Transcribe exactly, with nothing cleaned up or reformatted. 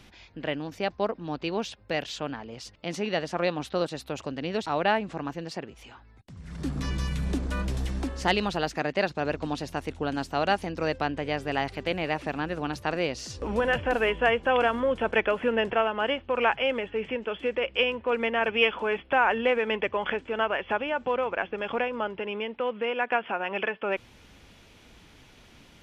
renuncia por motivos personales. Enseguida desarrollamos todos estos contenidos. Ahora, información de servicio. Salimos a las carreteras para ver cómo se está circulando hasta ahora. Centro de pantallas de la E G T, Nerea Fernández, buenas tardes. Buenas tardes. A esta hora mucha precaución de entrada a Madrid por la eme seiscientos siete en Colmenar Viejo. Está levemente congestionada esa vía por obras de mejora y mantenimiento de la calzada. En el resto de